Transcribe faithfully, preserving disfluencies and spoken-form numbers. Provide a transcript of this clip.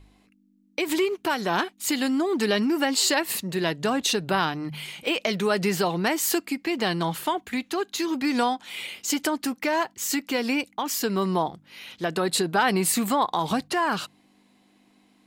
Evelyn Palla, c'est le nom de la nouvelle chef de la Deutsche Bahn et elle doit désormais s'occuper d'un enfant plutôt turbulent. C'est en tout cas ce qu'elle est en ce moment. La Deutsche Bahn est souvent en retard.